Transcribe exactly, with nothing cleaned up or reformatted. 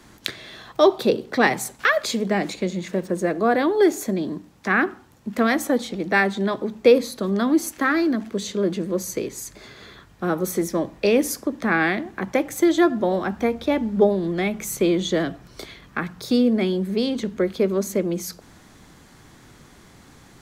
Ok, class, a atividade que a gente vai fazer agora é um listening, tá? Então, essa atividade, não, o texto não está aí na apostila de vocês. Uh, vocês vão escutar, até que seja bom, até que é bom, né? Que seja aqui, né, em vídeo, porque você me escuta.